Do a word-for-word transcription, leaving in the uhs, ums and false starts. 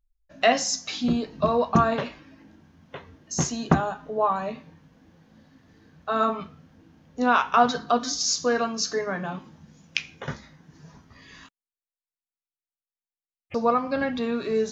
S P O I C Y. Um, yeah, I'll just, I'll just display it on the screen right now. So what I'm gonna do is